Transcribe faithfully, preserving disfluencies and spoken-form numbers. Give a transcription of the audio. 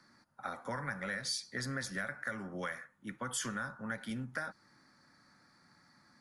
El corn anglès és més llarg que l'oboè i pot sonar una quinta.